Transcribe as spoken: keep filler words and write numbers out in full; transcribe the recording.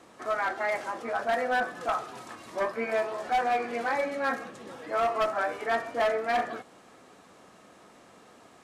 この赤い橋渡りますと、ご機嫌伺いに参ります。ようこそいらっしゃいます。